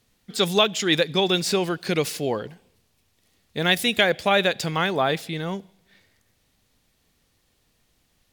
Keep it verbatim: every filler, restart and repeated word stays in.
of luxury that gold and silver could afford. And I think I apply that to my life, you know.